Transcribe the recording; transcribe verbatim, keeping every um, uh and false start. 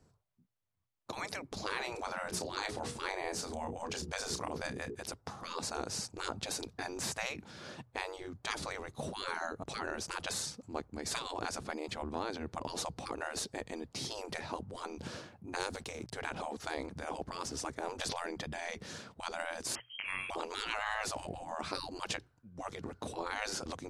going through planning, whether it's life or finances or, or just business growth, it, it, it's a process, not just an end state. And you definitely require partners, not just like myself as a financial advisor, but also partners in a team to help one navigate through that whole thing, that whole process. Like I'm just learning today, whether it's on monitors or, or how much it, work it requires, looking